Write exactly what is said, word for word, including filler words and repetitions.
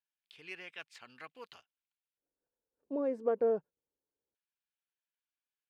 खेलिरहेका छन् र पो त। म यसबाट